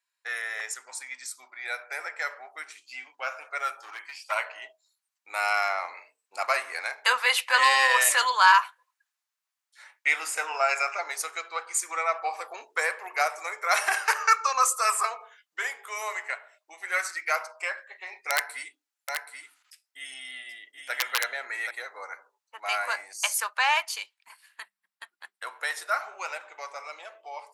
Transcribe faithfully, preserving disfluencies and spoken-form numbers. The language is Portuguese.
É, se eu conseguir descobrir até daqui a pouco, eu te digo qual a temperatura que está aqui na, na Bahia, né? Eu vejo pelo é... celular. Pelo celular, exatamente. Só que eu tô aqui segurando a porta com o pé pro gato não entrar. Tô numa situação bem cômica. O filhote de gato quer porque quer entrar aqui, tá aqui, e, e tá querendo pegar minha meia aqui agora. Mas... É seu pet? É o pet da rua, né? Porque botaram na minha porta.